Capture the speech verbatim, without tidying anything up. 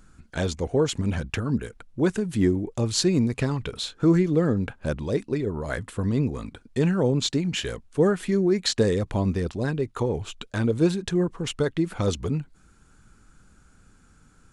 as the horseman had termed it, with a view of seeing the Countess, who he learned had lately arrived from England in her own steamship for a few weeks' stay upon the Atlantic coast and a visit to her prospective husband.